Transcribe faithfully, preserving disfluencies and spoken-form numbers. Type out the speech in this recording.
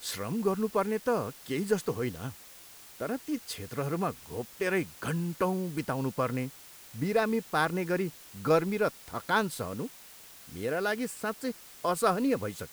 श्रम गर्नुपर्ने त केही जस्तो होइन, तर ती क्षेत्रहरूमा घोप्टेरै घन्टौँ बिताउनु पर्ने, बिरामी पार्ने गरी गर्मी र थकान सहनु मेरा लागि साँच्चै असहनीय भइसक्यो।